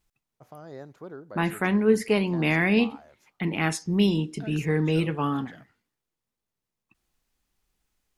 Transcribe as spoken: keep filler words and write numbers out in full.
My friend was getting married and asked me to be her maid of honor.